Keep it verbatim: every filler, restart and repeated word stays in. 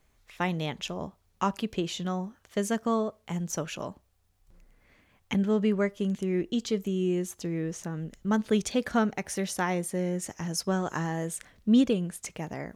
financial, occupational, physical, and social. And we'll be working through each of these through some monthly take-home exercises as well as meetings together